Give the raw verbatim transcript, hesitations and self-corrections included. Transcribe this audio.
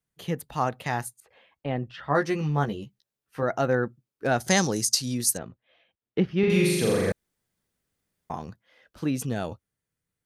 kids' podcasts and charging money for other, uh, families to use them. If you use Story wrong, please know